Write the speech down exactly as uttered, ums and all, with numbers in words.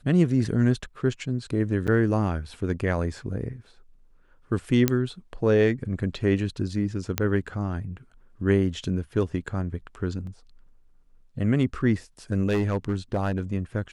Many of these earnest Christians gave their very lives for the galley slaves. For fevers, plague, and contagious diseases of every kind raged in the filthy convict prisons, and many priests and lay helpers died of the infection.